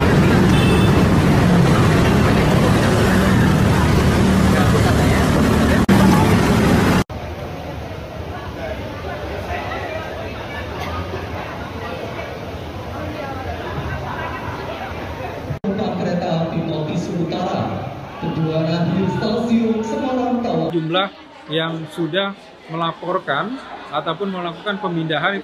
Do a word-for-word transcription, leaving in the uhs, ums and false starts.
Jumlah yang sudah melaporkan ataupun melakukan pemindahan